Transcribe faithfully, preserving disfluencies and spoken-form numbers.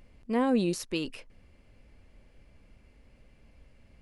Now you speak.